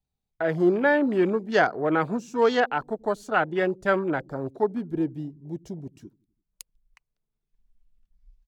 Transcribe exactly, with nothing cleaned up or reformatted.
Ahinnan mmienu bi a wɔn ahosuo yɛ akokɔsradeɛ ntam na kanko bibire bi butubutu.